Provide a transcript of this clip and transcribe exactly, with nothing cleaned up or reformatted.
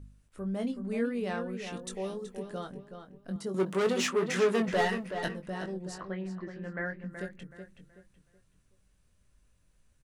For many weary hours she toiled at the gun, until the British were driven back and the battle was claimed as an American victory.